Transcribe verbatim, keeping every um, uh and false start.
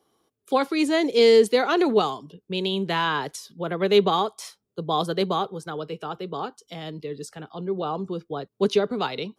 Fourth reason is they're underwhelmed, meaning that whatever they bought, the balls that they bought was not what they thought they bought. And they're just kind of underwhelmed with what, what you're providing.